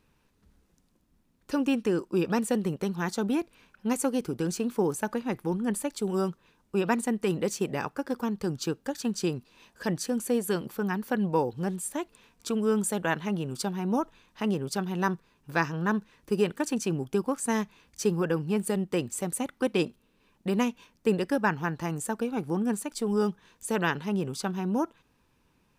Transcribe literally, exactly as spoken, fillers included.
Thông tin từ Ủy ban nhân dân tỉnh Thanh Hóa cho biết, ngay sau khi Thủ tướng Chính phủ ra kế hoạch vốn ngân sách trung ương, Ủy ban nhân dân tỉnh đã chỉ đạo các cơ quan thường trực các chương trình khẩn trương xây dựng phương án phân bổ ngân sách trung ương giai đoạn hai nghìn không trăm hai mươi mốt đến hai nghìn không trăm hai mươi lăm và hàng năm thực hiện các chương trình mục tiêu quốc gia trình Hội đồng Nhân dân tỉnh xem xét quyết định. Đến nay, tỉnh đã cơ bản hoàn thành giao kế hoạch vốn ngân sách trung ương giai đoạn hai nghìn không trăm hai mươi mốt